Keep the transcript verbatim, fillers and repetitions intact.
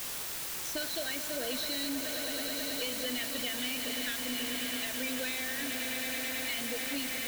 Social isolation is an epidemic. It's happening everywhere. And we